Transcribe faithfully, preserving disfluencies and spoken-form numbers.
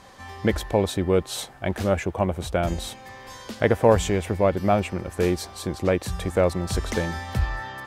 mixed policy woods and commercial conifer stands. Agroforestry has provided management of these since late two thousand sixteen.